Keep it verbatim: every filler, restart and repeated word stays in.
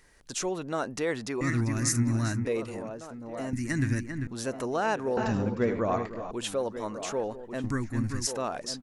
The troll did not dare to do otherwise than the lad bade him, and the end of it was that the lad rolled down a great rock, which fell upon the troll and broke one of his thighs.